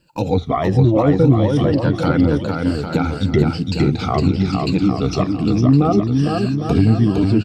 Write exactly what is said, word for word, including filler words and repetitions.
auch aus Waisenhäusern, weil vielleicht ja keine, keine ja, Identität haben, die haben, das sagt niemand, bringen sie russische